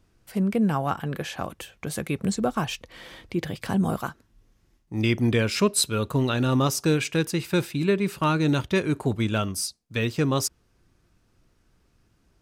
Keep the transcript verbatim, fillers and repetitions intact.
Finn genauer angeschaut. Das Ergebnis überrascht. Dietrich Karl-Meurer. Neben der Schutzwirkung einer Maske stellt sich für viele die Frage nach der Ökobilanz. Welche Maske